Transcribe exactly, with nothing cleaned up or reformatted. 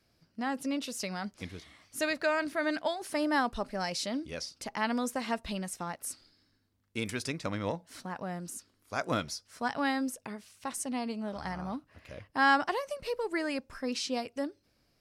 No, it's an interesting one. Interesting. So we've gone from an all-female population yes. to animals that have penis fights. Interesting. Tell me more. Flatworms. Flatworms. Flatworms are a fascinating little animal. Ah, okay. Um, I don't think people really appreciate them